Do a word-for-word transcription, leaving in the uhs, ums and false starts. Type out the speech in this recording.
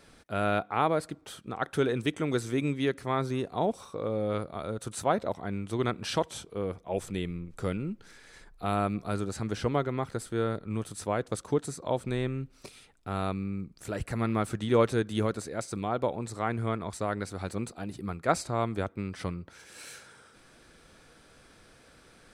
Äh, aber es gibt eine aktuelle Entwicklung, weswegen wir quasi auch äh, zu zweit auch einen sogenannten Shot äh, aufnehmen können. Ähm, also das haben wir schon mal gemacht, dass wir nur zu zweit was Kurzes aufnehmen. Ähm, vielleicht kann man mal für die Leute, die heute das erste Mal bei uns reinhören, auch sagen, dass wir halt sonst eigentlich immer einen Gast haben. Wir hatten schon